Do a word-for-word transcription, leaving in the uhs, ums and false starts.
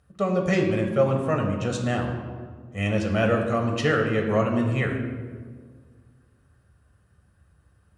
It's on the pavement and fell in front of me just now. And as a matter of common charity, I brought him in here.